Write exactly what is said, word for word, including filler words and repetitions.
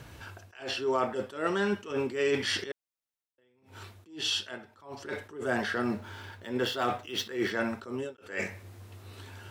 As you are determined to engage in peace and conflict prevention in the Southeast Asian community.